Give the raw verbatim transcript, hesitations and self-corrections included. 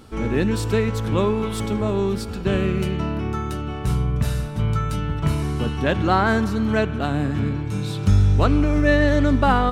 That interstate's closed to most today, but deadlines and red lines wondering about